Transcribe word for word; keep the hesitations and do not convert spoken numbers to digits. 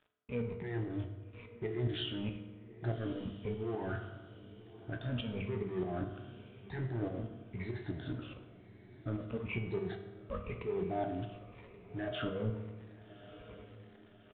in the family, in industry, government, and war, attention is riveted on temporal existences, on the functions of particular bodies, natural,